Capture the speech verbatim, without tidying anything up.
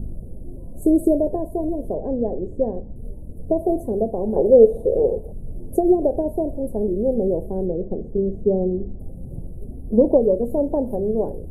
新鲜的大蒜用手按压一下，都非常的饱满入食。这样的大蒜通常里面没有发霉，很新鲜。如果有的蒜瓣很软，